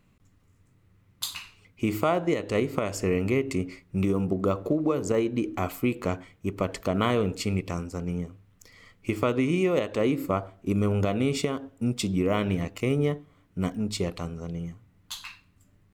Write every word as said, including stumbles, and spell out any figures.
Hifadhi ya Taifa ya Serengeti ndiyo mbuga kubwa zaidi Afrika ipatikanayo nchini Tanzania. Hifadhi hiyo ya taifa imeunganisha nchi jirani ya Kenya na nchi ya Tanzania.